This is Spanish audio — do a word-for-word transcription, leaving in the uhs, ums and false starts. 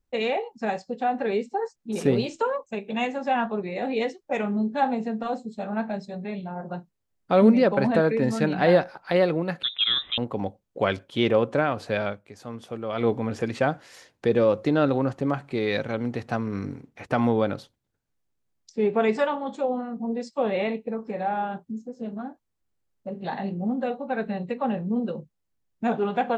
Sí, o sea, he escuchado entrevistas y lo he Sí. visto, sé quién es, o sea, por videos y eso, pero nunca me he sentado a escuchar una canción de él, la verdad. Algún Ni día cómo es prestar el ritmo atención. ni Hay, nada. hay algunas que son como cualquier otra, o sea, que son solo algo comercial y ya, pero tienen algunos temas que realmente están, están muy buenos. Sí, por ahí sonó mucho un, un disco de él, creo que era, ¿cómo es que se llama? El, pla- el mundo, algo que referente con el mundo. No, tú no te acuerdas